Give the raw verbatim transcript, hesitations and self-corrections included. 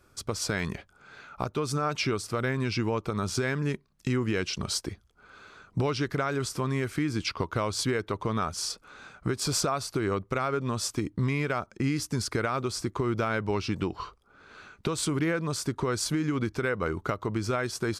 spasenje, a to znači ostvarenje života na zemlji i u vječnosti. Božje kraljevstvo nije fizičko kao svijet oko nas, već se sastoji od pravednosti, mira i istinske radosti koju daje Božji duh. To su vrijednosti koje svi ljudi trebaju kako bi zaista